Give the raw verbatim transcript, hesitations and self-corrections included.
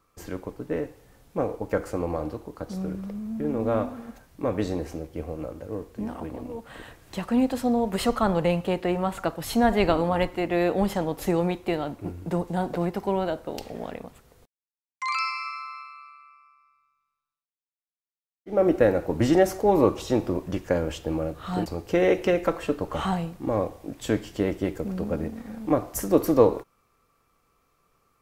することで、まあ、お客さんの満足を勝ち取るというのが、まあ、ビジネスの基本なんだろうというふうに思って。逆に言うとその部署間の連携といいますか、こうシナジーが生まれている御社の強みっていうのは ど,、うん、などういうところだと思われますか？今みたいなこうビジネス構造をきちんと理解をしてもらって、はい、その経営計画書とか、はい、まあ、中期経営計画とかで、まあ、都度都度